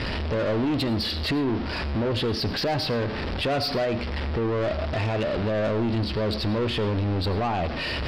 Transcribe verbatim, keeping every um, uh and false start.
their allegiance to Moshe's successor, just like they were had their allegiance was to Moshe when he was alive.